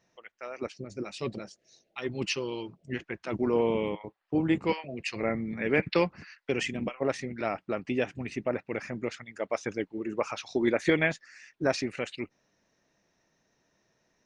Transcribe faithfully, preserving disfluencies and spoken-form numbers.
conectadas las unas de las otras. Hay mucho espectáculo público, mucho gran evento, pero sin embargo las, las plantillas municipales, por ejemplo, son incapaces de cubrir bajas o jubilaciones, las infraestructuras